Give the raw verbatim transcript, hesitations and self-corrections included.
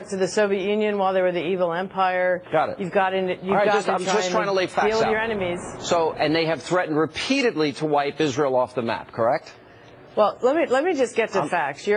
to the Soviet Union while they were the evil empire. Got it. You've got, in, you've right, got just, to I'm try just and trying to lay facts deal with out. your enemies. So, and they have threatened repeatedly to wipe Israel off the map, correct? Well, let me let me just get to um, facts. You're